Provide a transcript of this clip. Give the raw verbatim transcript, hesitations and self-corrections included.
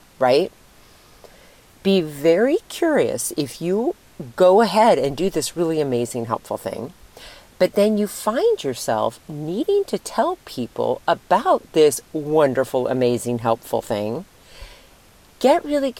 right? Be very curious if you go ahead and do this really amazing, helpful thing, but then you find yourself needing to tell people about this wonderful, amazing, helpful thing. Get really